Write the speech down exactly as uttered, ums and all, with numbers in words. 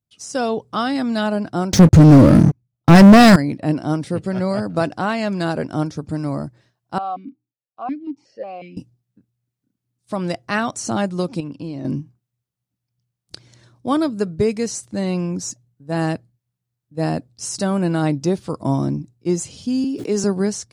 So I am not an entrepreneur. I married an entrepreneur, but I am not an entrepreneur. Um, I would say from the outside looking in, one of the biggest things that that Stone and I differ on is he is a risk